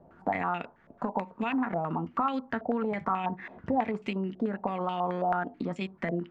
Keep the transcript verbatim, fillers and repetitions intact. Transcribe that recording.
ja koko vanhan Rooman kautta kuljetaan, Pyöristin kirkolla ollaan ja sitten